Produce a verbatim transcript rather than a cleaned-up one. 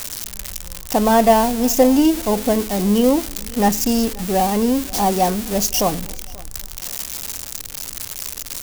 Tamada recently opened a new Nasi Briyani Ayam restaurant.